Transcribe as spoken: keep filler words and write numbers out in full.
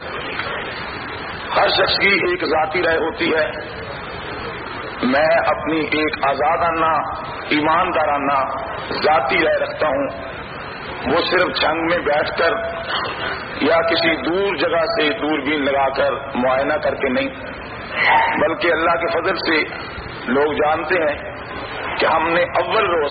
हर शख्स की एक जाती राय होती है। मैं अपनी एक आजादाना ईमानदाराना जाती राय रखता हूं। वो सिर्फ जंग में बैठकर या किसी दूर जगह से दूरबीन लगाकर मुआयना करके नहीं, बल्कि अल्लाह के फजल से लोग जानते हैं कि हमने अव्वल रोज